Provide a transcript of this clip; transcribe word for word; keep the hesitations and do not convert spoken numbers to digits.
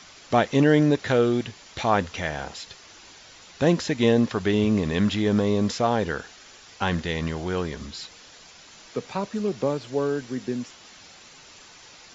by entering the code PODCAST. Thanks again for being an M G M A Insider. I'm Daniel Williams. The popular buzzword we've been